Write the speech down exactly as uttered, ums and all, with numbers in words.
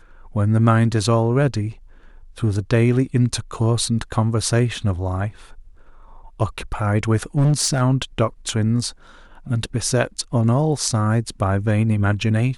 when the mind is already, through the daily intercourse and conversation of life, occupied with unsound doctrines and beset on all sides by vain imagination,